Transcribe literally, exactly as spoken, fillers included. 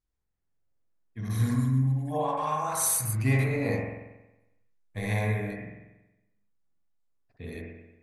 うわー、すげえ。えー、えー